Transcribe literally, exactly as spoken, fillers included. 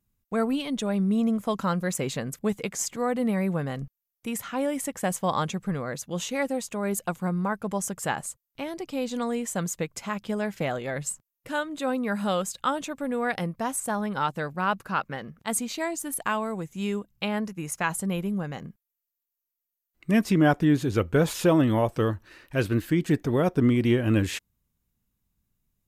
where we enjoy meaningful conversations with extraordinary women. These highly successful entrepreneurs will share their stories of remarkable success and occasionally some spectacular failures. Come join your host, entrepreneur, and best-selling author Rob Kopman as he shares this hour with you and these fascinating women. Nancy Matthews is a best-selling author, has been featured throughout the media, and has